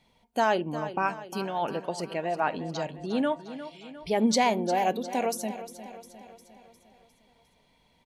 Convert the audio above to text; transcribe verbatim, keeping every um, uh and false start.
il monopattino, le cose che aveva in giardino, piangendo, era tutta rossa in rossa.